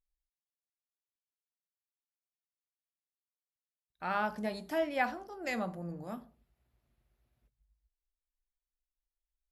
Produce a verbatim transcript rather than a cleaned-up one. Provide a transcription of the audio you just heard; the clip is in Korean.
아, 그냥 이탈리아 한 군데만 보는 거야?